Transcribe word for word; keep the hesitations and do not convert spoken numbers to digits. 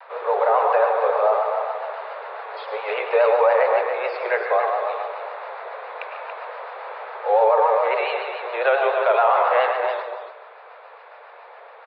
programme तय हुआ था उसमें यही तय हुआ है कि तीस मिनट बात होगी और मेरी मेरा जो कलाम है